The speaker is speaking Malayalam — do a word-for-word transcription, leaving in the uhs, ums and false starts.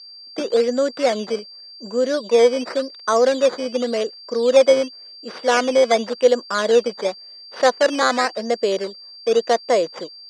ആയിരത്തി എഴുന്നൂറ്റി അഞ്ചിൽ ഗുരു ഗോവിന്ദ് സിംഗ് ഔറംഗസീബിനുമേൽ ക്രൂരതയും ഇസ്ലാമിനെ വഞ്ചിക്കലും ആരോപിച്ച് സഫർനാമ എന്ന പേരിൽ ഒരു കത്തയച്ചു.